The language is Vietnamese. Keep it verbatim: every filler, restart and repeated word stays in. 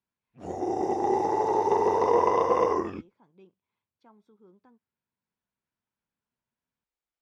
khẳng định trong xu hướng tăng